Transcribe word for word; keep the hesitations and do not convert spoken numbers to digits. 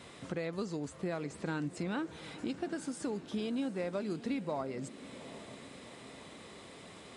prevozu ustajali strancima i kada su se u Kini odevali u tri boje.